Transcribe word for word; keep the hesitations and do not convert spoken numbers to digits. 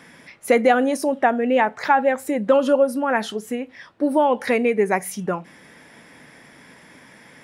Ces derniers sont amenés à traverser dangereusement la chaussée, pouvant entraîner des accidents.